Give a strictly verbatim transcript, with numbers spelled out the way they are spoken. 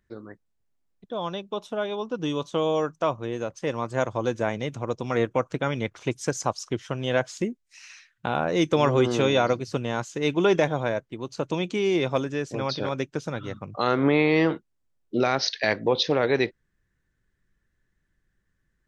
জন্যই। এটা অনেক বছর আগে বলতে দুই বছরটা হয়ে যাচ্ছে, এর মাঝে আর হলে যাই নাই। ধরো তোমার এরপর থেকে আমি নেটফ্লিক্সের সাবস্ক্রিপশন নিয়ে রাখছি। আহ এই তোমার হইচই আরো হম। কিছু নেওয়া আছে, এগুলোই দেখা হয় আর কি, বুঝছো? তুমি কি হলে যে সিনেমা আচ্ছা, টিনেমা দেখতেছো নাকি এখন? আমি লাস্ট এক বছর আগে